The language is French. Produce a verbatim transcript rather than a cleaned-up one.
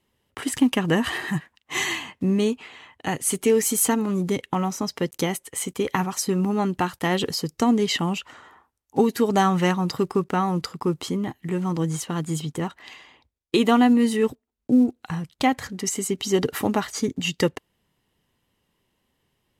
plus qu'un quart d'heure. Mais euh, c'était aussi ça mon idée en lançant ce podcast, c'était avoir ce moment de partage, ce temps d'échange autour d'un verre entre copains, entre copines, le vendredi soir à dix-huit heures. Et dans la mesure où euh, quatre de ces épisodes font partie du top